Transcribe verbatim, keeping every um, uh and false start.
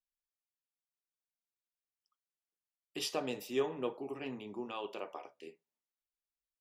Esta mención no ocurre en ninguna otra parte.